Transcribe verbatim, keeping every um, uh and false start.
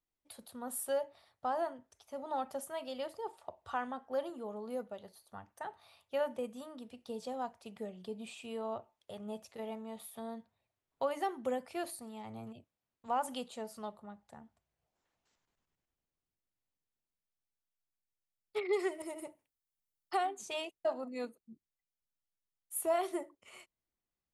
tutması, bazen kitabın ortasına geliyorsun ya, fa- parmakların yoruluyor böyle tutmaktan. Ya da dediğin gibi gece vakti gölge düşüyor. E, net göremiyorsun. O yüzden bırakıyorsun yani. Hani vazgeçiyorsun okumaktan. Sen şey savunuyorsun. Sen